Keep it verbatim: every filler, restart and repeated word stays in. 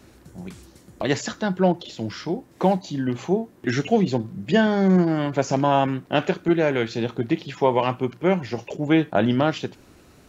Oui. Alors, il y a certains plans qui sont chauds, quand il le faut, je trouve ils ont bien... Enfin, ça m'a interpellé à l'œil, c'est-à-dire que dès qu'il faut avoir un peu peur, je retrouvais à l'image cette